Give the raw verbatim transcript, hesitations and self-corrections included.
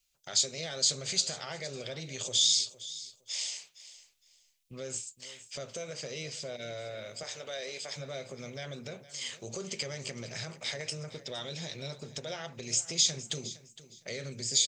عشان ايه؟ علشان ما فيش عجل غريب يخش. بس فابتدى فايه ف... فاحنا بقى ايه فاحنا بقى كنا بنعمل ده. وكنت كمان كان من اهم الحاجات اللي انا كنت بعملها ان انا كنت بلعب بلاي ستيشن اتنين، ايام البلاي ستيشن